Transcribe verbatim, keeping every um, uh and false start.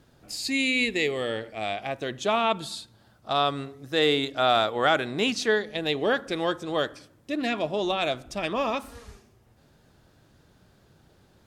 at sea, they were uh, at their jobs, um, they uh, were out in nature, and they worked and worked and worked. Didn't have a whole lot of time off.